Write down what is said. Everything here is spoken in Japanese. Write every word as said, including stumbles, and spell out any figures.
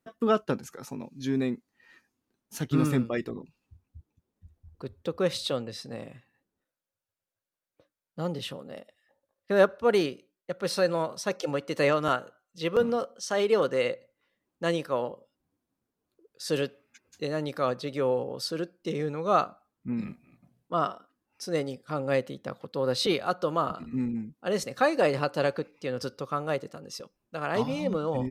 ップがあったんですか、そのじゅうねん先の先輩との。うん、グッドクエスチョンですね。なんでしょうね。けどやっぱりやっぱりそのさっきも言ってたような自分の裁量で何かをする、で何か授業をするっていうのが、うん、まあ常に考えていたことだし、あとまあ、うん、あれですね、海外で働くっていうのをずっと考えてたんですよ。だから アイビーエム の